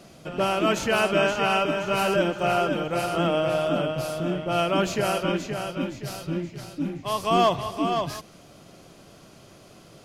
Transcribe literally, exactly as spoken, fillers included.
برا شب اول قمرن برا شب آقا